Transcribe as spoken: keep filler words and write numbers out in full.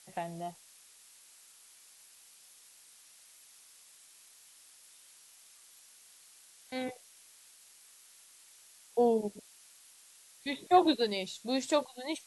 Efendi. Hı. Oo. Bu iş çok uzun iş. Bu iş çok uzun iş.